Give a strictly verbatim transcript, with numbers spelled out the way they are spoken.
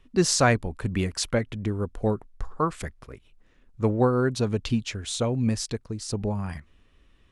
disciple could be expected to report perfectly the words of a teacher so mystically sublime?